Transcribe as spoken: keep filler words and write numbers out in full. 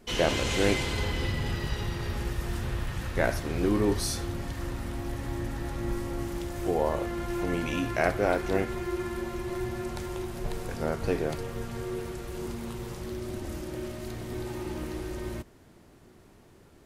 Got my drink. Got some noodles for for me to eat after I drink. As I take a